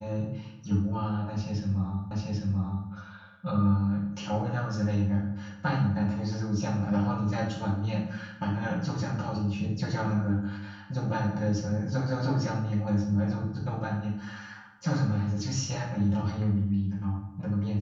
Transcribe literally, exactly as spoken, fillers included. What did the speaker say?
油啊，那些什么那些什么，呃，调味料之类的，拌一拌它就是肉酱了。然后你再煮碗面，把那个肉酱倒进去，就叫那个肉拌呃什么肉肉肉酱面或者什么肉肉拌面，叫什么来着？就西安的一道很有名的一道那个面。